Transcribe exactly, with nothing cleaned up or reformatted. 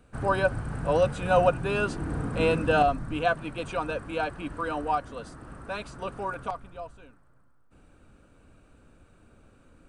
for you. I'll let you know what it is, and um, be happy to get you on that V I P pre-owned watch list. Thanks. Look forward to talking to y'all soon.